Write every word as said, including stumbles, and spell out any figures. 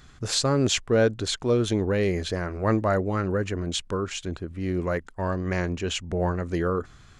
The sun spread disclosing rays, and one by one regiments burst into view like armed men just born of the earth.